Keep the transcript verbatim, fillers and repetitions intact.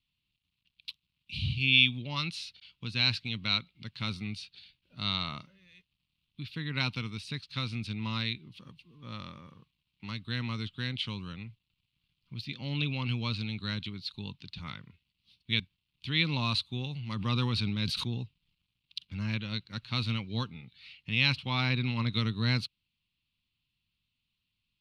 he once was asking about the cousins. Uh, we figured out that of the six cousins in my uh, my grandmother's grandchildren, I was the only one who wasn't in graduate school at the time. We had three in law school. My brother was in med school, and I had a, a cousin at Wharton. And he asked why I didn't want to go to grad school.